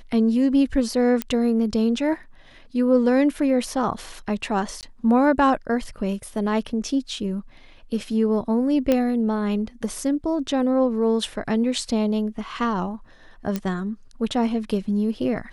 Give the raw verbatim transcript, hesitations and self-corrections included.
and you be preserved during the danger? You will learn for yourself, I trust, more about earthquakes than I can teach you, if you will only bear in mind the simple general rules for understanding the how of them, which I have given you here.